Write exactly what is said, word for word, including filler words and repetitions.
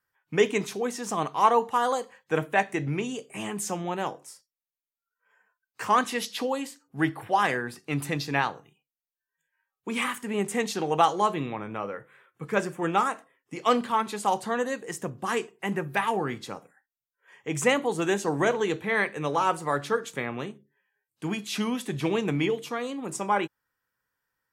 making choices on autopilot that affected me and someone else. Conscious choice requires intentionality. We have to be intentional about loving one another, because if we're not, the unconscious alternative is to bite and devour each other. Examples of this are readily apparent in the lives of our church family. Do we choose to join the meal train when somebody